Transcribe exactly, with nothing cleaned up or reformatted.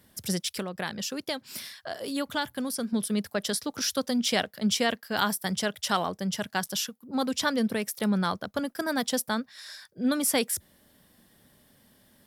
paisprezece kilograme. Și uite, eu clar că nu sunt mulțumit cu acest lucru și tot încerc. Încerc asta, încerc cealaltă, încerc asta și mă duceam dintr-o extremă în alta. Până când în acest an nu mi s-a exprimat